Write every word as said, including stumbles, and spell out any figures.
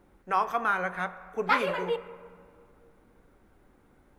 น้องเข้ามาแล้วครับคุณผู้หญิงดู